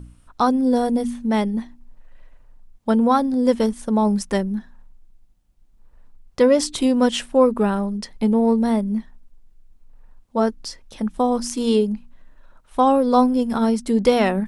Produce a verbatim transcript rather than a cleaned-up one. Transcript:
unlearned men, when one liveth amongst them. There is too much foreground in all men. What can far-seeing, far-longing eyes do there?